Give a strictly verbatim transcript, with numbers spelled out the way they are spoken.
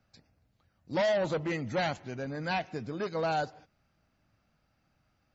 Laws are being drafted and enacted to legalize